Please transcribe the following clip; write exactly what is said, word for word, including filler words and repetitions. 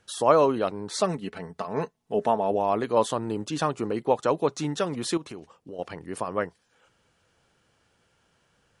所有人生而平等。奧巴馬話呢個信念支撐住美國走過戰爭與蕭條、和平與繁榮。